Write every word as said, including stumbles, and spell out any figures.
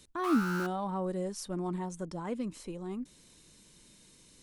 I know how it is when one has the diving feeling.